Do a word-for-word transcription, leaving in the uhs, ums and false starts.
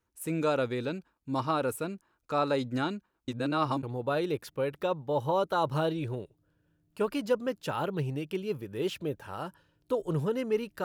सिंगारवेलन, Maharasan, कालइज्ञान, इदनाहम mobile expert का बहुत आभारी हूँ क्योंकि जब मैं चार महीने के लिए विदेश में था तो उन्होंने मेरी